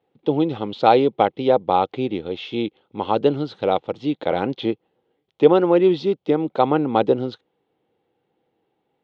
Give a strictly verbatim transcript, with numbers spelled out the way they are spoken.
تُہنٛدۍ ہمسایہِ پٹہٕ یا باقٕے رِہٲیشی محادن ہٕنٛز خلاف ورزی کران چھِ، تِمن ؤنِو زِ تِم کمَن مدن ہٕنٛز